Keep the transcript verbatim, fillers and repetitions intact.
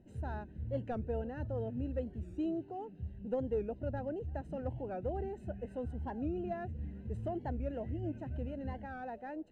El campeonato dos mil veinticinco, donde los protagonistas son los jugadores, son sus familias, son también los hinchas que vienen acá a la cancha.